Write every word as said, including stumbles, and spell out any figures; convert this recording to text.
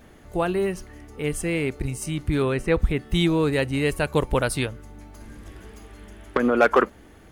¿Cuál es ese principio, ese objetivo de allí de esta corporación? Bueno, la corporación